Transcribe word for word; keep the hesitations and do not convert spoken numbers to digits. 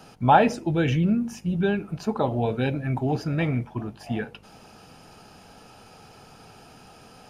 Mais, Auberginen, Zwiebeln und Zuckerrohr werden in großen Mengen produziert.